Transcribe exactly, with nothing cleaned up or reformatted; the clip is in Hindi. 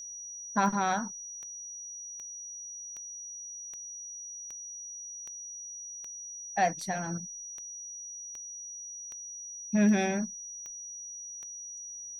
हाँ हाँ। अच्छा। हम्म हम्म।